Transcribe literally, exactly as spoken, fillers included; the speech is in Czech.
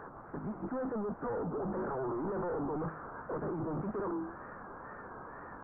Zjišťujete něco o té roli, nebo o tom, o té identitě?